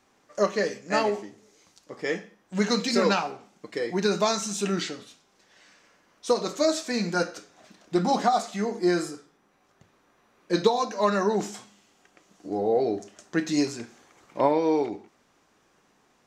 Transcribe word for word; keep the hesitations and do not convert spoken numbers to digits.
Okay, now anything. Okay. We continue so, now okay. with advanced solutions. So the first thing that the book asks you is a dog on a roof. Whoa. Pretty easy. Oh.